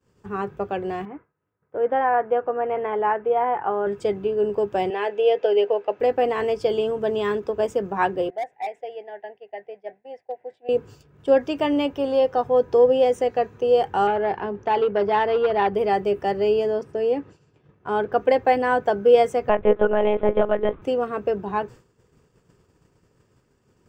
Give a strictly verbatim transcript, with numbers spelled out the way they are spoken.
हाथ पकड़ना है। तो इधर आराध्या को मैंने नहला दिया है और चड्डी उनको पहना दिया। तो देखो कपड़े पहनाने चली हूँ बनियान तो कैसे भाग गई। बस ऐसे ये नौटंकी करती है, जब भी इसको कुछ भी चोटी करने के लिए कहो तो भी ऐसे करती है। और ताली बजा रही है, राधे राधे कर रही है दोस्तों ये। और कपड़े पहनाओ तब भी ऐसे करते, तो मैंने इधर ज़बरदस्ती वहाँ पे भाग